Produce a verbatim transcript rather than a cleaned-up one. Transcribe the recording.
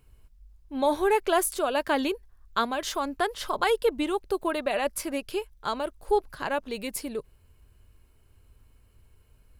মহড়া ক্লাস চলাকালীন আমার সন্তান সবাইকে বিরক্ত করে বেড়াচ্ছে দেখে আমার খুব খারাপ লেগেছিল।